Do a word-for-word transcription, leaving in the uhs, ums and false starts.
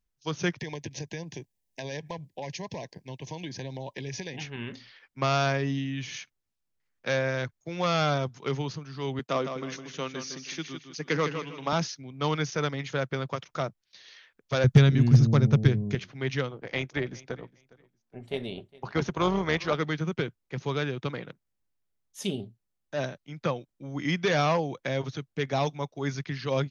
você que tem uma trinta setenta, ela é uma ótima placa. Não tô falando isso, ela é, uma, ela é excelente. Uhum. Mas é, com a evolução do jogo e tal, e como eles funcionam nesse sentido, se você quer jogar no máximo, não necessariamente vale a pena quatro K. Vale a pena mil quatrocentos e quarenta p, que é tipo mediano, é entre eles, entendeu? Entendi. Porque você provavelmente joga mil e oitenta p, que é Full H D também, né? Sim. É, então, o ideal é você pegar alguma coisa que jogue